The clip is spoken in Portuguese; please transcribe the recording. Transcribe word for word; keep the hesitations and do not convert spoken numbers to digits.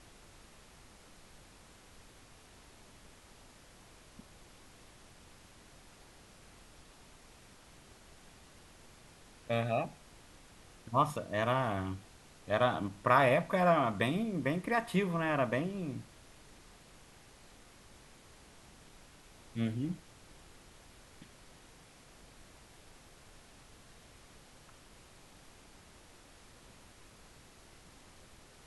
Aham. Nossa, era, era, pra época era bem, bem criativo, né? Era bem. Uhum.